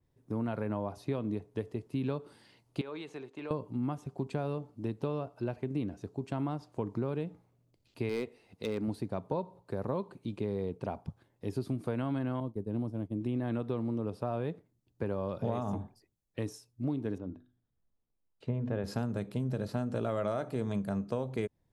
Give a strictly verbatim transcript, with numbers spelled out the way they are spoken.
de una renovación de, de este estilo, que hoy es el estilo más escuchado de toda la Argentina. Se escucha más folclore que eh, música pop, que rock y que trap. Eso es un fenómeno que tenemos en Argentina, no todo el mundo lo sabe, pero wow. es, es muy interesante. Qué interesante, qué interesante. La verdad que me encantó que